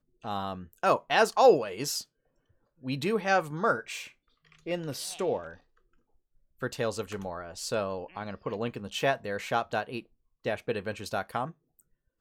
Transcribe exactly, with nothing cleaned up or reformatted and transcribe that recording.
Um, oh, as always, we do have merch in the store for Tales of Jamora. So I'm going to put a link in the chat there, shop dot eight dash bit adventures dot com.